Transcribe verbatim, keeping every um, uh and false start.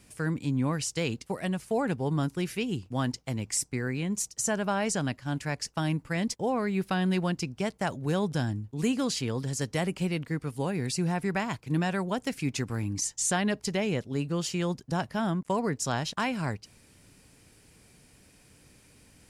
firm in your state for an affordable monthly fee. Want an experienced set of eyes on a contract's fine print, or you finally want to get that will done? Legal Shield has a dedicated group of lawyers who have your back, no matter what the future brings. Sign up today at LegalShield.com forward slash iHeart.